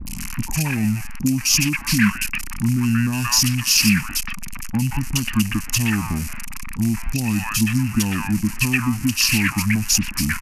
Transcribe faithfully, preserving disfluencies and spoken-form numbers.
The calm, forced to retreat, remained masked in the street, unprotected but terrible, and replied to the redoubt with a terrible discharge of musketry.